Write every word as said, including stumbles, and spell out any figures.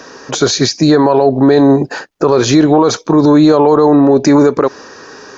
Assistíem a l'augment de les gírgoles produïa alhora un motiu de preocupació.